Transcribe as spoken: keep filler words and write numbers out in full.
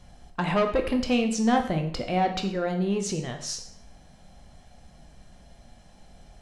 I hope it contains nothing to add to your uneasiness.